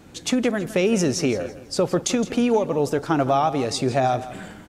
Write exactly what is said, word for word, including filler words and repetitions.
two different phases here. So for two p orbitals, they're kind of obvious. You have